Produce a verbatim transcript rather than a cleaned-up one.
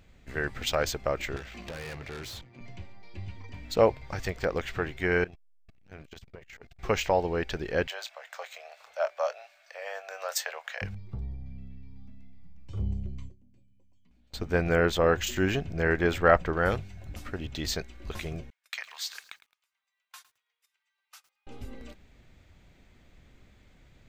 very precise about your diameters. So I think that looks pretty good. And just make sure it's pushed all the way to the edges by clicking that button, and then let's hit OK. So then there's our extrusion, and there it is wrapped around. Pretty decent looking candlestick.